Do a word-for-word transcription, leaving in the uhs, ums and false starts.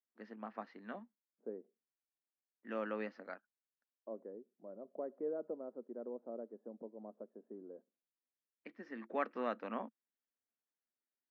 que es el más fácil, ¿no? Sí. Lo, lo voy a sacar. Ok, bueno, ¿cualquier dato me vas a tirar vos ahora que sea un poco más accesible? Este es el cuarto dato, ¿no?